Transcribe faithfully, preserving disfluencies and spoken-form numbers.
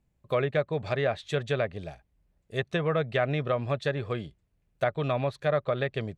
କଳିକାକୁ ଭାରି ଆଶ୍ଚର୍ଯ୍ୟ ଲାଗିଲା, ଏତେ ବଡ଼ ଜ୍ଞାନୀ ବ୍ରହ୍ମଚାରୀ ହୋଇ, ତାକୁ ନମସ୍କାର କଲେ କେମିତି ।